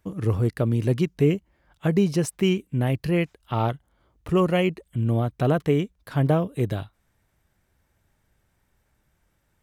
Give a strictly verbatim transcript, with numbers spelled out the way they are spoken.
ᱨᱚᱦᱚᱭ ᱠᱟᱹᱢᱤ ᱞᱟᱹᱜᱤᱫᱛᱮ ᱟᱹᱰᱤ ᱡᱟᱹᱥᱛᱤ ᱱᱟᱭᱴᱨᱮᱴ ᱟᱨ ᱯᱷᱞᱳᱨᱟᱭᱤᱰ ᱱᱚᱣᱟ ᱛᱟᱞᱟᱛᱮᱭ ᱠᱷᱟᱱᱰᱟᱣ ᱮᱫᱟ ᱾